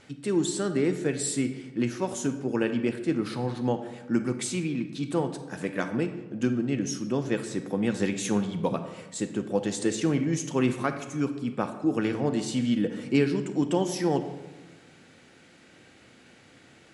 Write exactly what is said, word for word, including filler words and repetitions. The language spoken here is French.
Au sein des F L C, les Forces pour la Liberté et le Changement, le bloc civil qui tente, avec l'armée, de mener le Soudan vers ses premières élections libres. Cette protestation illustre les fractures qui parcourent les rangs des civils et ajoute aux tensions